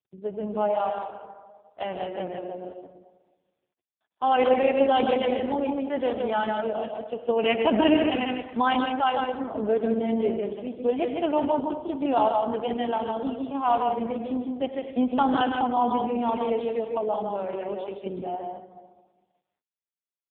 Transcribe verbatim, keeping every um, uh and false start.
Dedim bayağı. Evet, evet, evet. Hayır, oraya kadar gelemedim ama isterim yani açıkçası oraya kadar. Maymun Kaybı'nın bölümlerini izledik. Böyle hepsi robotik gidiyor aslında genel anlamda. İki halinde, ikincisi insanlar sanal bir dünyada yaşıyor falan böyle o şekilde.